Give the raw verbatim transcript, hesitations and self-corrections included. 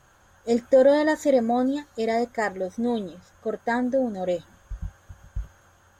El toro de la ceremonia era de Carlos Núñez, cortando una oreja.